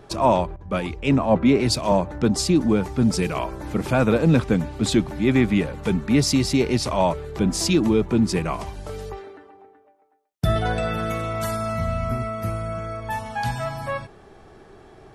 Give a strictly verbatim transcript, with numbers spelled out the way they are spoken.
A by n a b s a punt co punt z a. Vir verdere inligting besoek w w w punt b c c s a punt co punt z a.